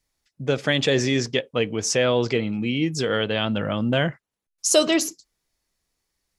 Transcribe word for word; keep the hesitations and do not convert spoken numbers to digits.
the franchisees get like with sales getting leads, or are they on their own there? So there's